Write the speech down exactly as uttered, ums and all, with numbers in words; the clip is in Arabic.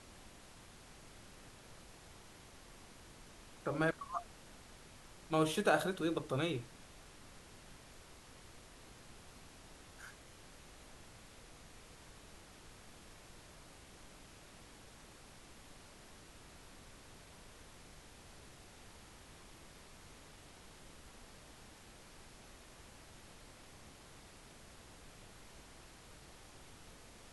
طب ما ما هو الشتاء اخرته ايه؟ بطانيه.